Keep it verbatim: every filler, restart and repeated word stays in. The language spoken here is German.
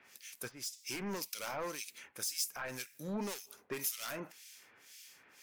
Das ist himmeltraurig. Das ist einer UNO, den Vereinten